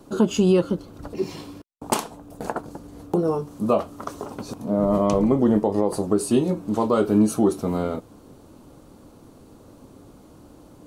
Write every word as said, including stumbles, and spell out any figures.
Хочу ехать. Да. Мы будем погружаться в бассейне. Вода это не свойственная